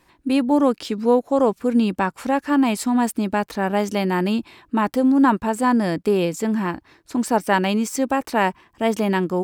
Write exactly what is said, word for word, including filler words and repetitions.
बे बर' खिबुआव खर'फोरनि बाखुरा खानाय समाजनि बाथ्रा रायज्लायनानै माथो मुनाम्फा जानो दे जोंहा संसार जानायनिसो बाथ्रा रायज्लायनांगौ.